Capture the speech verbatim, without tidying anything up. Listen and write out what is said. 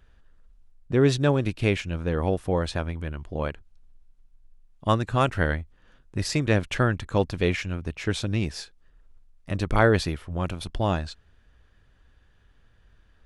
There is no indication of their whole force having been employed. On the contrary, they seem to have turned to cultivation of the Chersonese, and to piracy for want of supplies.